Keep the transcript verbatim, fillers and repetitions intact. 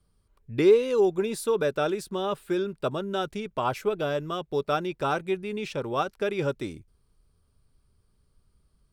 ડેએ ઓગણીસસો બેત્તાલીસમાં ફિલ્મ તમન્નાથી પાર્શ્વગાયનમાં પોતાની કારકિર્દીની શરૂઆત કરી હતી.